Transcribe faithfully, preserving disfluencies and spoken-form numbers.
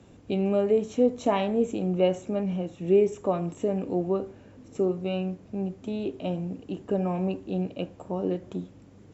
In Malaysia, Chinese investment has raised concern over sovereignty and economic inequality